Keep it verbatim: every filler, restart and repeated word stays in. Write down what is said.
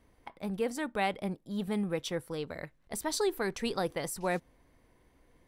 and gives our bread an even richer flavor, especially for a treat like this where